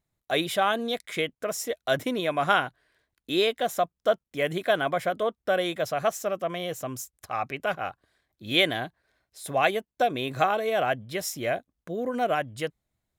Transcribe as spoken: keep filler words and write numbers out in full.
ऐशान्यक्षेत्रस्य अधिनियमः एकसप्तत्यधिकनवशतोत्तरैकसहस्रतमे संस्थापितः, येन स्वायत्तमेघालयराज्यस्य पूर्णराज्यत्वं